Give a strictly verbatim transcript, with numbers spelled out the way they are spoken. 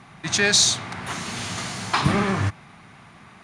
Liches.